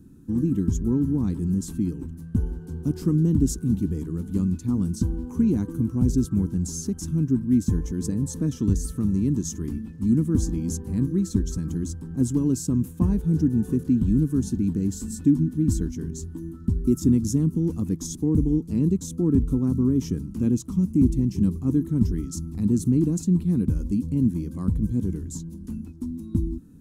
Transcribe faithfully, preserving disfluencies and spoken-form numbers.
leaders worldwide in this field. A tremendous incubator of young talents, C R E A C comprises more than six hundred researchers and specialists from the industry, universities, and research centers, as well as some five hundred fifty university-based student researchers. It's an example of exportable and exported collaboration that has caught the attention of other countries and has made us in Canada the envy of our competitors.